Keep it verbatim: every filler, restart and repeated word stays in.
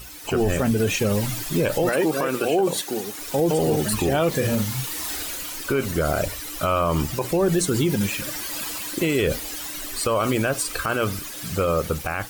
cool Japan. friend of the show. Yeah, old right? school friend right? of the old show. School. Old, old school. school. Shout out to him. Good guy. Um, Before this was even a show. Yeah. So, I mean, that's kind of the the back